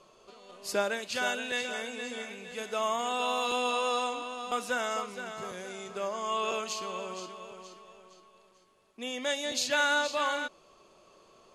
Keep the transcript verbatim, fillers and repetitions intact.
سر کله این گدا بازم پیدا شد نیمه شبان